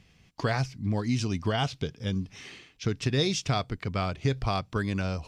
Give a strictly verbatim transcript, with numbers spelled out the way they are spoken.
grasp more easily grasp it. And so today's topic about hip hop bringing a